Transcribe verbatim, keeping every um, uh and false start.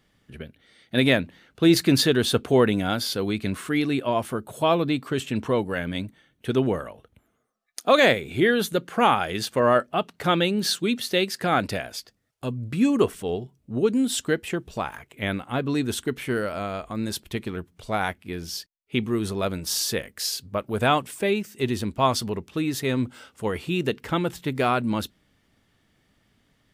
And again, please consider supporting us so we can freely offer quality Christian programming to the world. Okay, here's the prize for our upcoming sweepstakes contest. A beautiful wooden scripture plaque, and I believe the scripture uh, on this particular plaque is Hebrews eleven six. But without faith it is impossible to please him, for he that cometh to God must